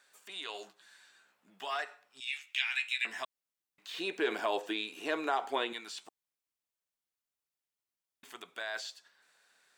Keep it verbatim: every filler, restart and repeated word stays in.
field, but you've got to get him healthy, keep him healthy. Him not playing in the spring for the best.